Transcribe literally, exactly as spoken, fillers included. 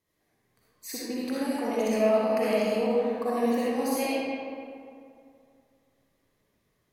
Su pintura con el trabajo creativo con enfermos se